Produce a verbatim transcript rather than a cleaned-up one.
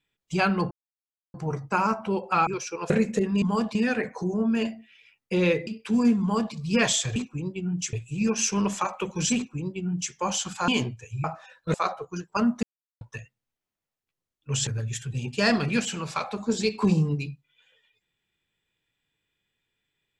ti hanno portato a io sono ritenere modiere come eh, i tuoi modi di essere, quindi non ci, io sono fatto così, quindi non ci posso fare niente, io ho fatto così. Quante volte lo sai dagli studenti, eh, ma io sono fatto così, quindi